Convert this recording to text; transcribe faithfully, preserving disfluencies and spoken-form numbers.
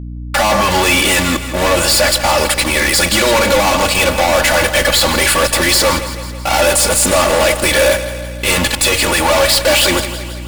probably in one of the sex-positive communities. Like, you don't want to go out looking at a bar trying to pick up somebody for a threesome. Uh, that's that's not likely to end particularly well, especially with